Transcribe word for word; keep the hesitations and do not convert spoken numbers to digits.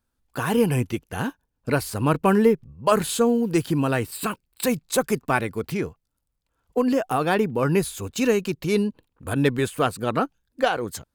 कार्यनैतिकता र समर्पणले वर्षौँदेखि मलाई साँच्चै चकित पारेको थियो। उनले अगाडि बढ्ने सोचिरहेकी थिइन् भन्ने विश्वास गर्न गाह्रो छ।